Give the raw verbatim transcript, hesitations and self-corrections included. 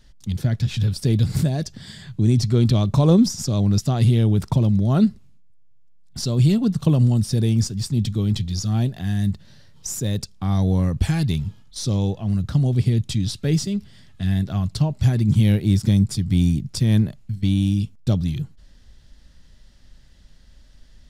In fact, I should have stayed on that. We need to go into our columns. So I want to start here with column one. So here with the column one settings, I just need to go into design and set our padding. So I want to come over here to spacing, and our top padding here is going to be ten V W.